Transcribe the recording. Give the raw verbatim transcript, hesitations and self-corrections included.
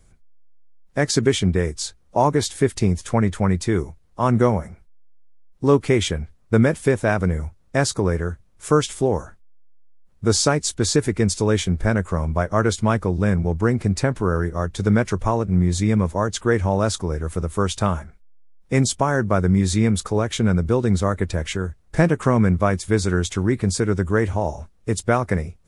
Exhibition dates, August fifteenth twenty twenty-two, ongoing. Location, the Met Fifth Avenue, escalator, first floor. The site-specific installation Penachrome by artist Michael Lynn will bring contemporary art to the Metropolitan Museum of Art's Great Hall escalator for the first time. Inspired by the museum's collection and the building's architecture, Penachrome invites visitors to reconsider the Great Hall, its balcony,